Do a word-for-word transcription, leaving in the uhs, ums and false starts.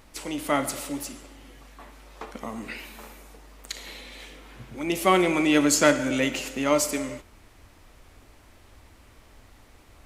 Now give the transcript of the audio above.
twenty-five to forty. Um, when they found him on the other side of the lake, they asked him,